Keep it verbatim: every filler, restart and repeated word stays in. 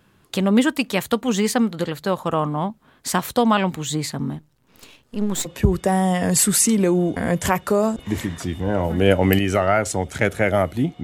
Και νομίζω ότι και αυτό που ζήσαμε τον τελευταίο χρόνο, σε αυτό μάλλον που ζήσαμε, η μουσική. Plus autant un souci là ou un tracas. Définitivement, on met, on met les horaires sont très très remplis.